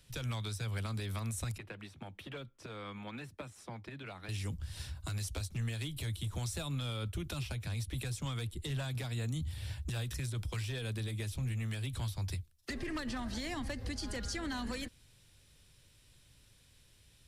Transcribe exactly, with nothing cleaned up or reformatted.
Le Nord de Sèvres est l'un des vingt-cinq établissements pilotes euh, Mon Espace Santé de la région. Un espace numérique qui concerne euh, tout un chacun. Explication avec Ella Gariani, directrice de projet à la délégation du numérique en santé. Depuis le mois de janvier, en fait, petit à petit, on a envoyé